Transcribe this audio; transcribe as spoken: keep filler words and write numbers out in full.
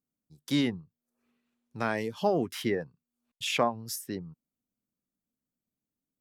見泥好甜，傷心